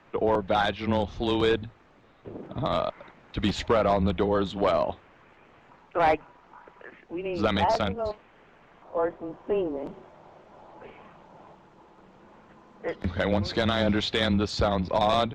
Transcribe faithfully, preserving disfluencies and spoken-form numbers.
or vaginal fluid uh, to be spread on the door as well. Like, we need Does that make sense? Or some semen. Okay, once again, I understand this sounds odd,